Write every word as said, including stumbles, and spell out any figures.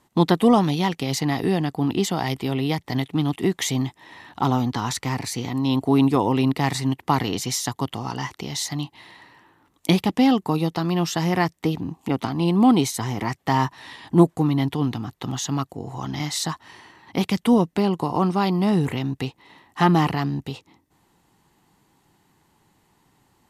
Mutta tulomme jälkeisenä yönä, kun isoäiti oli jättänyt minut yksin, aloin taas kärsiä niin kuin jo olin kärsinyt Pariisissa kotoa lähtiessäni. Ehkä pelko, jota minussa herätti, jota niin monissa herättää, nukkuminen tuntemattomassa makuuhuoneessa. Ehkä tuo pelko on vain nöyrempi, hämärämpi.